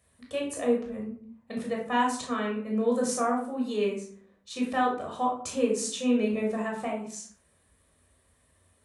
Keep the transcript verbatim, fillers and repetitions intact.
The gates opened, and for the first time in all the sorrowful years, she felt the hot tears streaming over her face.